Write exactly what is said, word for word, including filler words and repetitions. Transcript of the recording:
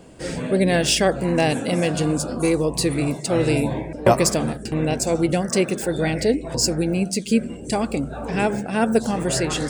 We're going to sharpen that image and be able to be totally focused yeah. on it. And that's why we don't take it for granted. So we need to keep talking, have have the conversations.